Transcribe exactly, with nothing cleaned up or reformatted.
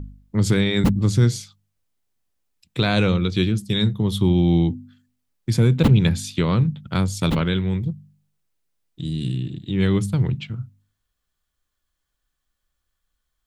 No sé, entonces, claro, los yoyos tienen como su, esa determinación a salvar el mundo y, y me gusta mucho.